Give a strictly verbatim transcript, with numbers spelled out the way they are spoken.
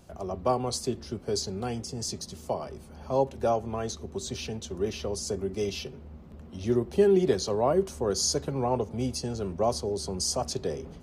Alabama state troopers in nineteen sixty-five helped galvanize opposition to racial segregation. European leaders arrived for a second round of meetings in Brussels on Saturday